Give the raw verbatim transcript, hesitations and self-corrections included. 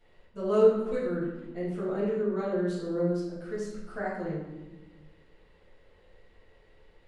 The load quivered, and from under the runners arose a crisp crackling.